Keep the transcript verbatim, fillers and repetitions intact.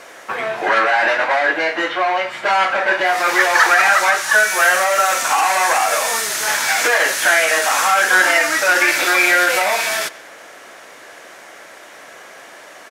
We're riding aboard vintage rolling stock up and down the Rio Grande Western Railroad of Colorado. This train is one hundred thirty-three years old.